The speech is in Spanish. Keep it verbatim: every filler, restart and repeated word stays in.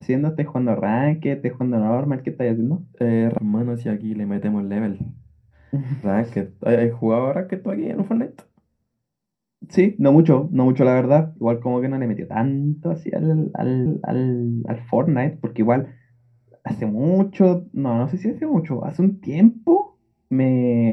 haciendo? ¿Estás jugando Ranked? ¿Estás jugando normal? ¿Qué estás haciendo? Eh, hermano, si aquí le metemos level. Ranked. ¿Has has jugado Ranked tú aquí en un Fortnite? Sí, no mucho, no mucho la verdad. Igual como que no le metió tanto así al, al, al, al Fortnite, porque igual hace mucho, no, no sé si hace mucho, hace un tiempo me,